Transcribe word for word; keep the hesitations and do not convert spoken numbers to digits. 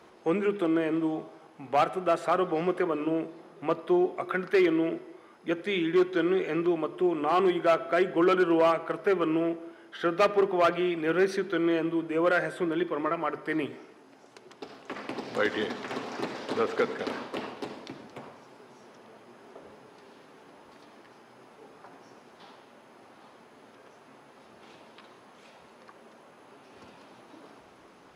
ಹೊಂದಿರುತ್ತಾನೆ ಎಂದು ಭಾರತದ ಸಾರ್ವಭೌಮತ್ವವನ್ನು ಮತ್ತು ಅಖಂಡತೆಯನ್ನು ಎತ್ತಿ ಹಿಡಿಯುತ್ತೇನೆ ಎಂದು ಮತ್ತು ನಾನು ಈಗ ಕೈಗೊಳ್ಳಲಿರುವ ಕರ್ತವ್ಯವನ್ನು ಶ್ರದ್ಧಾಪೂರ್ವಕವಾಗಿ ನಿರ್ವಹಿಸುತ್ತೇನೆ ಎಂದು ದೇವರ ಹೆಸರಿನಲ್ಲಿ ಪ್ರಮಾಣ ಮಾಡುತ್ತೇನೆ.